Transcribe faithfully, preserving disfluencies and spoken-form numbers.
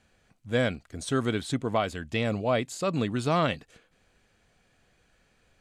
Then, Conservative Supervisor Dan White suddenly resigned.